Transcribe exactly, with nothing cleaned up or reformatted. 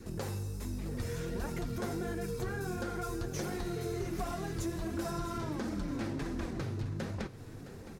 Like a fermented fruit on the tree, falling to the ground.